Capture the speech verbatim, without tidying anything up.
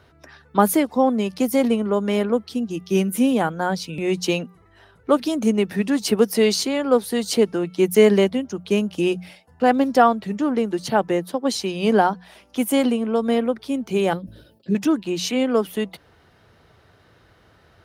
마세 콩니 게젤링 로메 롭킹기 겐진 양나 신유진 롭킹티니 퓨두 지부츠 신롭스 체도 게젤레든 두겐기 클레멘타운 둔두링도 차베 초보시인라 게젤링 로메 롭킹티양 퓨두기 신롭스